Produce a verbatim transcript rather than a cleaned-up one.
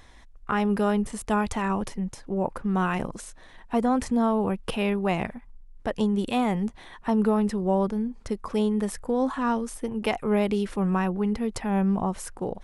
I'm going to start out and walk miles. I don't know or care where. But in the end, I'm going to Walden to clean the schoolhouse and get ready for my winter term of school.